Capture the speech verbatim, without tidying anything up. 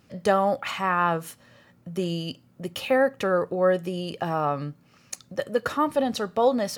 don't have the the character or the um, the, the confidence or boldness